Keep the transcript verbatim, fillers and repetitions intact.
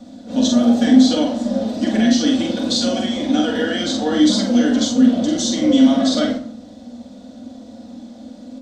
Most other things. So you can actually heat the facility in other areas, or you simply are just reducing the amount of cycle.